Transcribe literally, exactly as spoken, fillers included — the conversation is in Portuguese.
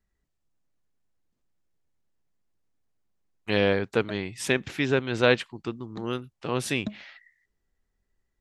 É, eu também. Sempre fiz amizade com todo mundo. Então, assim,